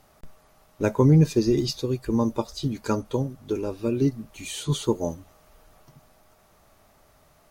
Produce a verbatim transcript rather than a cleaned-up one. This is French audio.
La commune faisait historiquement partie du canton de la Vallée du Sausseron.